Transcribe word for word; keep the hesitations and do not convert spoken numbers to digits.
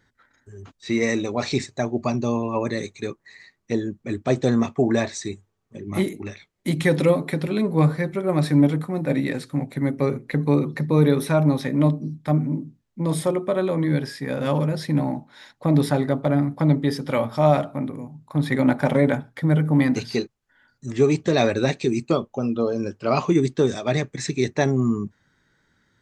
Sí, el lenguaje que se está ocupando ahora, eh, creo. El, el Python es el más popular, sí, el más ¿Y, popular. y qué otro, qué otro lenguaje de programación me recomendarías? Como que, me, pod- que, pod- que podría usar, no sé, no, tam- no solo para la universidad ahora, sino cuando salga para, cuando empiece a trabajar, cuando consiga una carrera. ¿Qué me Es recomiendas? que yo he visto, la verdad es que he visto, cuando en el trabajo yo he visto a varias empresas que están